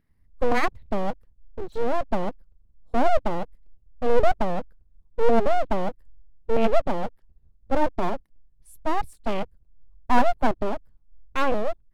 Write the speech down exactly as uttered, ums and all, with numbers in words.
क्लॅथ tack, Jio tack, home tack, एडो tack, mobile tack, levy tack, pro tack, sports tack, onco tack आणि